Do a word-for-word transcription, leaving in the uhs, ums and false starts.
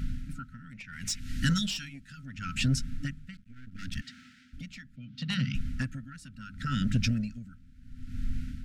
for car insurance, and they'll show you coverage options that fit your budget. Get your quote today at Progressive dot com to join the over